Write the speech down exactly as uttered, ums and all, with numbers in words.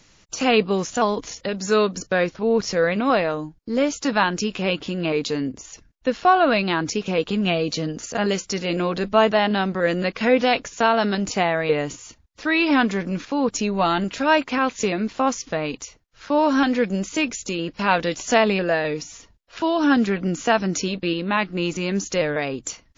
Table salt absorbs both water and oil. List of anti-caking agents. The following anti-caking agents are listed in order by their number in the Codex Alimentarius. three hundred forty-one Tricalcium phosphate, four hundred sixty powdered cellulose, four hundred seventy B magnesium stearate,